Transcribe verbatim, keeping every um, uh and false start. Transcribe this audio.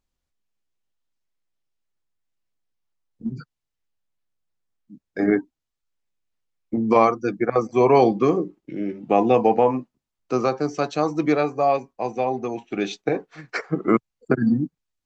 Evet, vardı. Biraz zor oldu. Ee, Vallahi babam da zaten saç azdı. Biraz daha az- azaldı o süreçte. Öyle söyleyeyim.